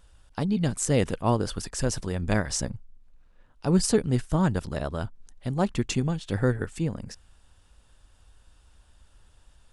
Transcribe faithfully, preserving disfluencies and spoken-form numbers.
I need not say that all this was excessively embarrassing. I was certainly fond of Layla, and liked her too much to hurt her feelings.